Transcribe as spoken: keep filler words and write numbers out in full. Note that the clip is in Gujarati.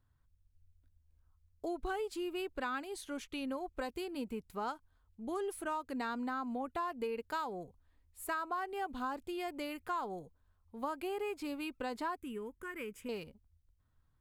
ઉભયજીવી પ્રાણીસૃષ્ટિનું પ્રતિનિધિત્વ બુલફ્રોગ નામના મોટા દેડકાઓ, સામાન્ય ભારતીય દેડકાઓ વગેરે જેવી પ્રજાતિઓ કરે છે.